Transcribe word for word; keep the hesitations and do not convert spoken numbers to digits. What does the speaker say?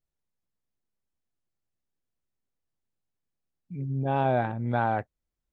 Nada, nada.